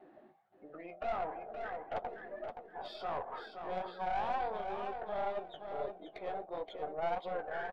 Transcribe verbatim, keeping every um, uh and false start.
Here we go. So, there's no only clubs, but you can go to another